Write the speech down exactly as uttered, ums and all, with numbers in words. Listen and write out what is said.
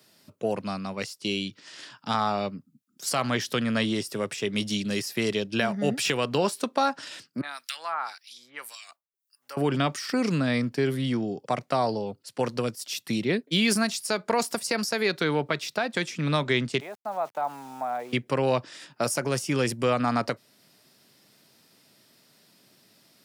порно-новостей, а в самой что ни на есть вообще медийной сфере для mm-hmm. общего доступа. Дала Ева довольно обширное интервью порталу Спорт двадцать четыре. И, значит, просто всем советую его почитать. Очень много интересного там. И про согласилась бы она на такую